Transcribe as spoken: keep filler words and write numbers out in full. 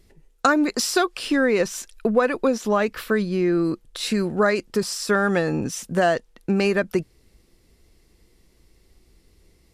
I'm so curious what it was like for you to write the sermons that made up the